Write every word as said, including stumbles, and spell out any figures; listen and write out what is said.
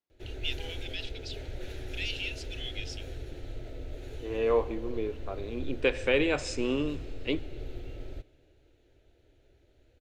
Minha droga, remédio fica assim, três dias, droga, assim. É horrível mesmo, cara. Interfere assim em